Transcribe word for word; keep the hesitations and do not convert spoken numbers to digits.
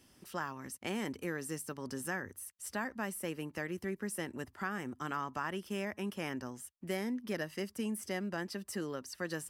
flowers, and irresistible desserts. Start by saving thirty-three percent with Prime on all body care and candles. Then get a fifteen stem bunch of tulips for just